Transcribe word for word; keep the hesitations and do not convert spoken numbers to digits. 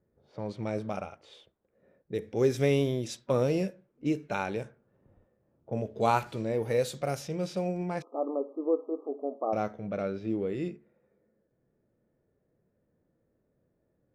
são os mais baratos. Depois vem Espanha e Itália como quarto, né? O resto para cima são mais caros, mas se você for comparar com o Brasil aí,